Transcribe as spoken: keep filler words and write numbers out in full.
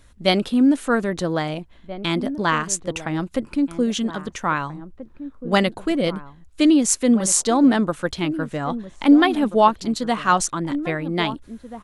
Then came the further delay, and at last the triumphant conclusion of the trial. When acquitted, Phineas Finn was still member for Tankerville and might have walked into the House on that very night.